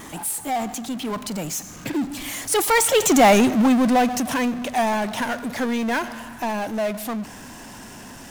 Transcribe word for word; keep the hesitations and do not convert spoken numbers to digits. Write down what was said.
Uh, to keep you up to date. So firstly today we would like to thank uh, Car Karina uh, Legg from